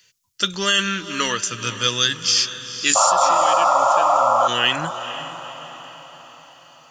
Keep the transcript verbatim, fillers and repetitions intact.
The glen north of the village is situated within the Moyne